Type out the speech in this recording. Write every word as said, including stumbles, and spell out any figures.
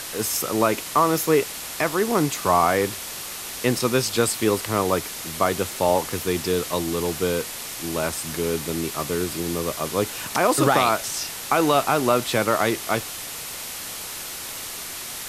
it's like, honestly, everyone tried, and so this just feels kind of like by default because they did a little bit less good than the others, even though the other, like, I also right. thought I love I love Cheddar. I I